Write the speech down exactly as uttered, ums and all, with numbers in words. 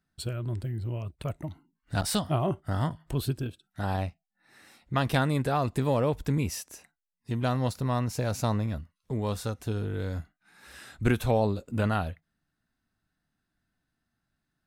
säga någonting som var tvärtom. Alltså? Ja, Aha. positivt. Nej, man kan inte alltid vara optimist. Ibland måste man säga sanningen, oavsett hur brutal den är.